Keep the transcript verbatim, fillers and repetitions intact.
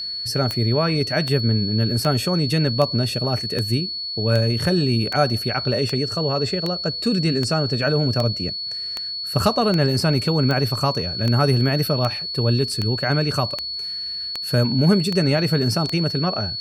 السلام في رواية يتعجب من أن الإنسان شلون يجنب بطنه الشغلات اللي تأذيه ويخلي عادي في عقله أي شيء يدخل، وهذا شيء قد تردي الإنسان وتجعله مترديا. فخطر أن الإنسان يكون معرفة خاطئة، لأن هذه المعرفة راح تولد سلوك عملي خاطئ. فمهم جدا أن يعرف الإنسان قيمة المرأة.